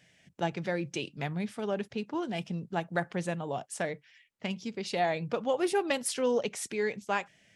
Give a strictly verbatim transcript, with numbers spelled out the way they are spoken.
like a very deep memory for a lot of people, and they can like represent a lot. So thank you for sharing. But what was your menstrual experience like?